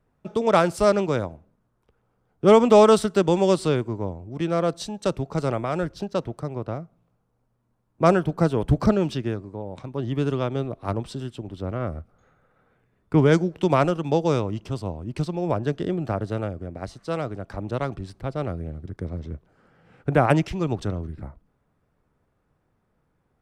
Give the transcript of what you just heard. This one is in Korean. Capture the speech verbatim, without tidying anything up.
똥을 안 싸는 거예요. 여러분도 어렸을 때 뭐 먹었어요 그거? 우리나라 진짜 독하잖아. 마늘 진짜 독한 거다. 마늘 독하죠. 독한 음식이에요 그거. 한번 입에 들어가면 안 없어질 정도잖아. 그 외국도 마늘은 먹어요. 익혀서. 익혀서 먹으면 완전 게임은 다르잖아요. 그냥 맛있잖아. 그냥 감자랑 비슷하잖아. 그냥 그렇게 사실. 근데 안 익힌 걸 먹잖아 우리가.